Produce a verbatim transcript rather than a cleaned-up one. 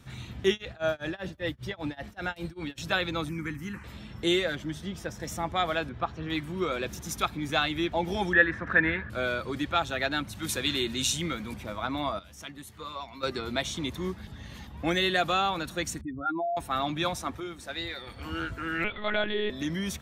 Et euh, là j'étais avec Pierre, on est à Tamarindo, on vient juste d'arriver dans une nouvelle ville. Et euh, je me suis dit que ça serait sympa voilà, de partager avec vous euh, la petite histoire qui nous est arrivée. En gros on voulait aller s'entraîner, euh, au départ j'ai regardé un petit peu, vous savez les, les gyms, donc euh, vraiment euh, salle de sport, en mode euh, machine et tout. On est allé là-bas, on a trouvé que c'était vraiment, enfin ambiance un peu, vous savez, euh, euh, voilà les, les muscles,